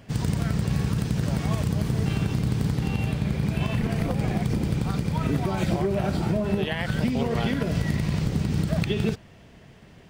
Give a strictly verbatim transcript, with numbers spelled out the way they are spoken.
We've got your last point.